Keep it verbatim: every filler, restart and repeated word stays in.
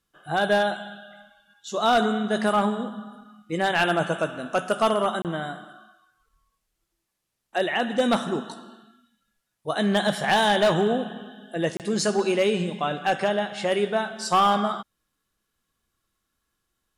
هذا سؤال ذكره بناء على ما تقدم. قد تقرر أن العبد مخلوق، وأن أفعاله التي تنسب إليه يقال أكل، شرب، صام،